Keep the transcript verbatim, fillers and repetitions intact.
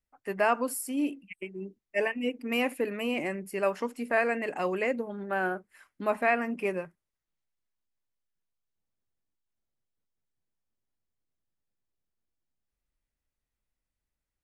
ده بصي يعني كلامك مية في المية. انتي لو شفتي فعلا الأولاد هم هم فعلا كده.